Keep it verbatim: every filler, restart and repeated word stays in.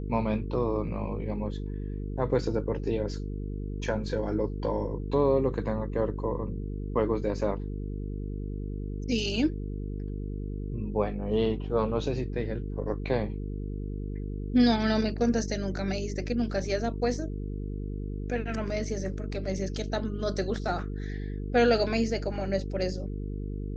momento, no digamos apuestas deportivas, chance, baloto, todo lo que tenga que ver con juegos de azar. Sí. Bueno, y yo no sé si te dije el por qué. No, no me contaste nunca, me dijiste que nunca hacías apuestas, pero no me decías el por qué, me decías que tam- no te gustaba, pero luego me dijiste como no es por eso.